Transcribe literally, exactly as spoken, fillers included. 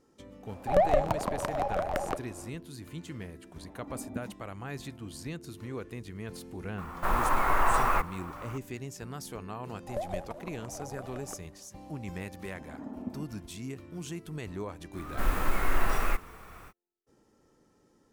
Com trinta e uma especialidades, trezentos e vinte médicos e capacidade para mais de duzentos mil atendimentos por ano, o Hospital São Camilo é referência nacional no atendimento a crianças e adolescentes. Unimed B H. Todo dia, um jeito melhor de cuidar.